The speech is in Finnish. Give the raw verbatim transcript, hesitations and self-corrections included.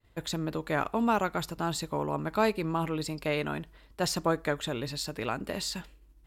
Voidaksemme tukea omaa rakasta tanssikouluamme kaikin mahdollisin keinoin tässä poikkeuksellisessa tilanteessa.